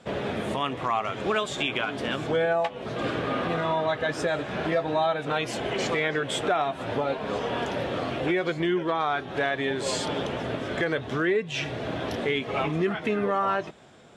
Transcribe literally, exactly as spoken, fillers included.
Fun product. What else do you got, Tim? Well, you know, like I said, we have a lot of nice standard stuff, but we have a new rod that is going to bridge a nymphing rod